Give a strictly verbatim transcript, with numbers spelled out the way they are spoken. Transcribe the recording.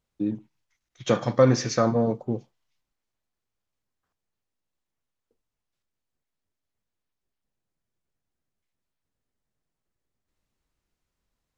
et que tu n'apprends pas nécessairement en cours.